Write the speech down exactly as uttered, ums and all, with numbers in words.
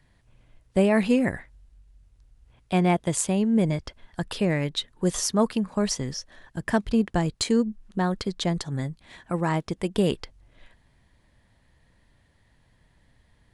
They are here. And at the same minute a carriage with smoking horses, accompanied by two mounted gentlemen, arrived at the gate.